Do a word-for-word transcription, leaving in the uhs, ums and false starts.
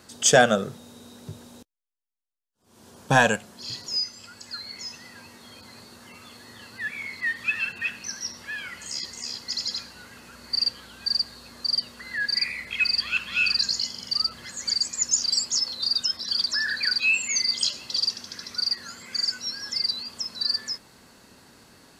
channel. Parrot.